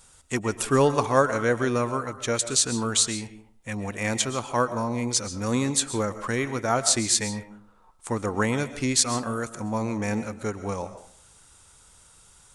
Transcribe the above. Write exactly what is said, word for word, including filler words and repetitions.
It would thrill the heart of every lover of justice and mercy, and would answer the heart longings of millions who have prayed without ceasing for the reign of peace on earth among men of good will.